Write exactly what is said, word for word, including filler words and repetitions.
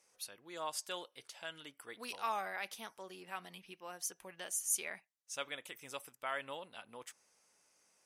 episode. We are still eternally grateful. We are. I can't believe how many people have supported us this year. So we're going to kick things off with Barry Norton at Norton.